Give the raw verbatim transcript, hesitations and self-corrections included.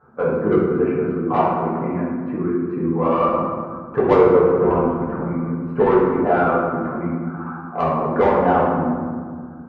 as good a position as we possibly can to to uh, to weather those storms between stories we have, between uh, going out and